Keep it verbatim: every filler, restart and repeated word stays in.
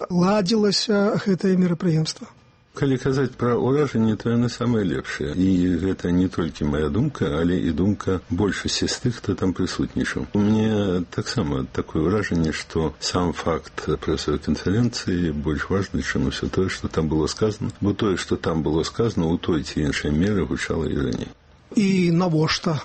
ладзілася гэтае мерапрыемства? Калі казаць пра ўражанні, то яны самыя лепшыя. І гэта не толькі моя думка, але і думка большасці з тых, хто там прысутнічаў. У мяне таксама такое ўражанне, што сам факт прэсавай канферэнцыі больш важны, чым усё тое, што там было сказано. Бо тое, што там было сказано, у той ці іншай меры гучала і раней. І навошта